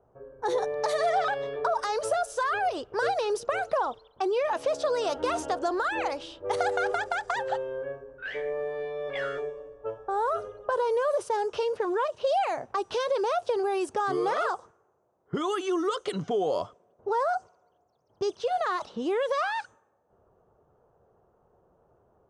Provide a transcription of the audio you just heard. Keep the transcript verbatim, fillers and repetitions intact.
Oh, I'm so sorry. My name's Sparkle, and you're officially a guest of the marsh. Oh, but I know the sound came from right here. I can't imagine where he's gone huh? now. Who are you looking for? Well, did you not hear that?